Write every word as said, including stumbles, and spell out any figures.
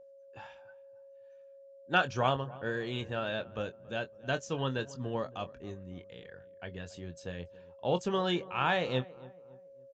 not drama or anything like that, but that that's the one that's more up in the air, I guess you would say. Ultimately, I am